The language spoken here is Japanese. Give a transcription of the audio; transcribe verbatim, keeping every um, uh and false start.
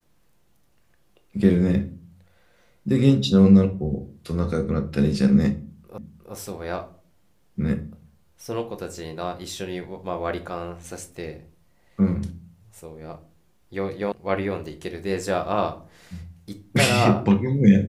いけるね。で、現地の女の子と仲良くなったらいいじゃんね。あ、そうや。ね。その子たちにな、一緒に、まあ、割り勘させて、うん。そうや。よ、よん割るよんでいけるで、じゃあ、行ったら、化け物や。